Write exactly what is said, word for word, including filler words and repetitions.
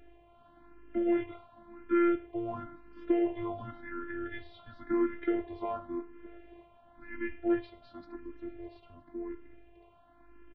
Boyd, dead Boyd, stalking aloof here, here. He's, he's the guy who can't design the, the unique bracing system that's in this two point